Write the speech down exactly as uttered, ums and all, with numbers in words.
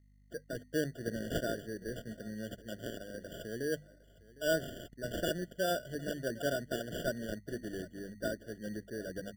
egy öntudajdonosságződés, mint ami megbeszélő, ez leszámítva, hogy nem volt garantálva semmilyen privilégium, tehát hogy mondjuk ő legyen a